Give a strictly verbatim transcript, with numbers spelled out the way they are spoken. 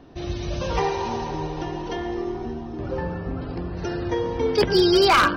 这第一呀。